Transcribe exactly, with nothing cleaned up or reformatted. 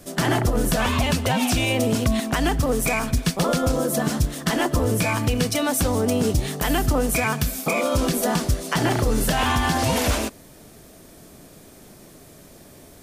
anakonza mtafchini, anakonza oza, anakonza imuje masoni, anakonza oza, anakonza